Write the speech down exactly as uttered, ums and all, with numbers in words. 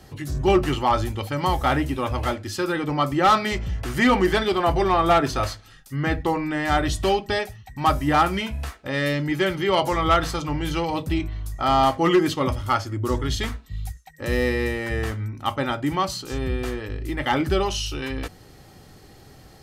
Γκολ ποιος βάζει είναι το θέμα. Ο Καρίκη τώρα θα βγάλει τη σέντρα για τον Μαντιάνη. δύο μηδέν για τον Απόλλωνα Λάρισσας. Με τον ε, Αριστότε Μαντιάνη ε, μηδέν δύο. Ο Απόλλωνα Λάρισσας νομίζω ότι α, πολύ δύσκολα θα χάσει την πρόκριση ε, απέναντί μας. Ε, είναι καλύτερος. Ε,